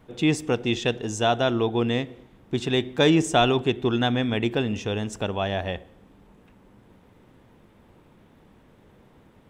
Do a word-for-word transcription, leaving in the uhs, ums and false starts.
पच्चीस प्रतिशत ज़्यादा लोगों ने पिछले कई सालों की तुलना में मेडिकल इंश्योरेंस करवाया है।